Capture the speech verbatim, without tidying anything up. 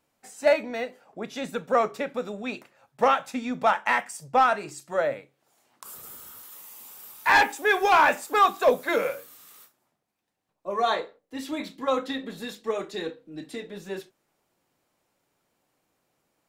segment, which is the bro tip of the week, brought to you by Axe Body Spray. Ask me why it smells so good. All right, this week's bro tip is this bro tip, and the tip is this.